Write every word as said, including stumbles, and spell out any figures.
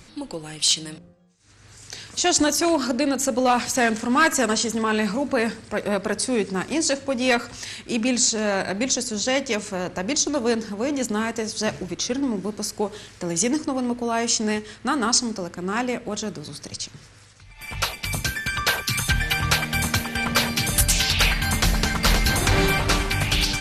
Миколаївщини. Що ж, на цю годину це була вся інформація. Наші знімальні групи працюють на інших подіях. І більше, більше сюжетів та більше новин ви дізнаєтесь вже у вечірньому випуску телевізійних новин Миколаївщини на нашому телеканалі. Отже, до зустрічі.